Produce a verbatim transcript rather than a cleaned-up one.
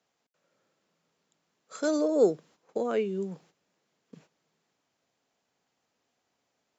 Hello, who are you?